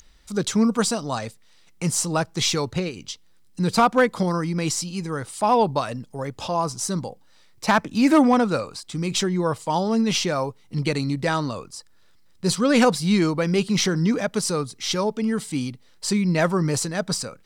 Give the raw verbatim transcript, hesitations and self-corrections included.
for the two hundred percent Life and select the Show Page. In the top right corner, you may see either a follow button or a pause symbol. Tap either one of those to make sure you are following the show and getting new downloads. This really helps you by making sure new episodes show up in your feed so you never miss an episode.